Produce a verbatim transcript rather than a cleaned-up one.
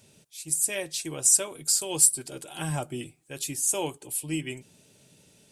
She said she was so exhausted at Ahaby that she thought of leaving.